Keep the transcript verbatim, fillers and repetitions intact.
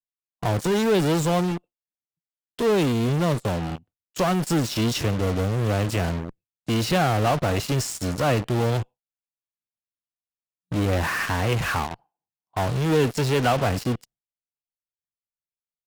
好，这意味着是说，对于那种专制集权的人物来讲，底下老百姓死再多也还好，哦，因为这些老百姓